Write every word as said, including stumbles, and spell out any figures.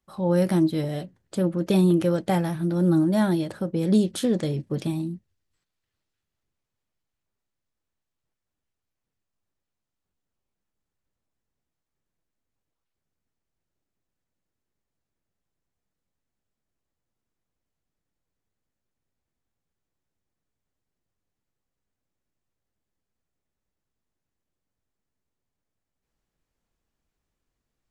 后我也感觉这部电影给我带来很多能量，也特别励志的一部电影。